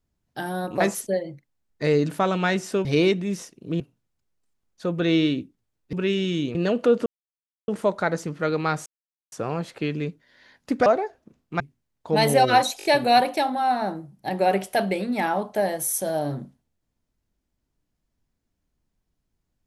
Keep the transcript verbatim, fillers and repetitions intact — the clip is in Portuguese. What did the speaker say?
Ah, pode Mas ser. é, ele fala mais sobre redes, e sobre, sobre não tanto focado assim em programação, acho que ele tipo agora, mas Mas eu como acho que agora que é uma, agora que tá bem alta essa